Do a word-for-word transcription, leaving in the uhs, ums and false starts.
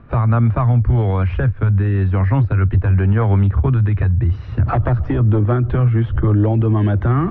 Farnam Farampour, chef des urgences à l'hôpital de Niort, au micro de D quatre B. À partir de vingt heures jusqu'au lendemain matin,